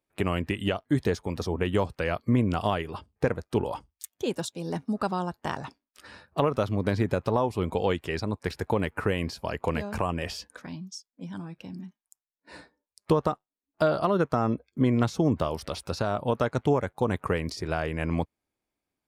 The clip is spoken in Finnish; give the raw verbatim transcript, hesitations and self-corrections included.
markkinointi- ja yhteiskuntasuhdejohtaja Minna Aila. Tervetuloa. Kiitos Ville, mukava olla täällä. Aloitetaan muuten siitä, että lausuinko oikein. Sanotteko te Konecranes vai Konecranes? Cranes, ihan oikein meni. Tuota, ä, aloitetaan Minna sun taustasta. Sä oot aika tuore Konecranesiläinen, mutta